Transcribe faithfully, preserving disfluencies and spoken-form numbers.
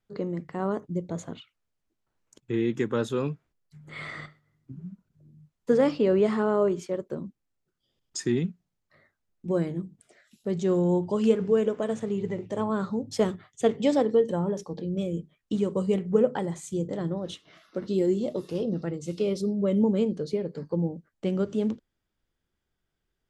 que me acaba de pasar. ¿Qué, qué pasó? Tú sabes que yo viajaba hoy, ¿cierto? Sí, Bueno, pues yo cogí el vuelo para salir del trabajo, o sea, sal- yo salgo del trabajo a las cuatro y media y yo cogí el vuelo a las siete de la noche, porque yo dije, ok, me parece que es un buen momento, ¿cierto? Como tengo tiempo